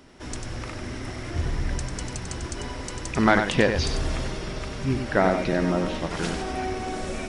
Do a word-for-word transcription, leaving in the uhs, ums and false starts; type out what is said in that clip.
I'm out of kits. You goddamn motherfucker.